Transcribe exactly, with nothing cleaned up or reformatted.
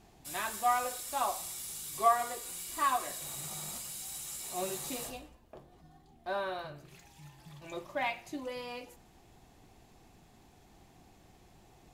Not garlic salt, garlic powder on the chicken. Um, I'm gonna crack two eggs.